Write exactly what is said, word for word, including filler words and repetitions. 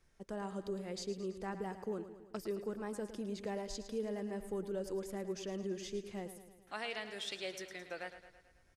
A található helységnévtáblákon az önkormányzat kivizsgálási kérelemmel fordul az országos rendőrséghez. A helyi rendőrség jegyzőkönyvbe vett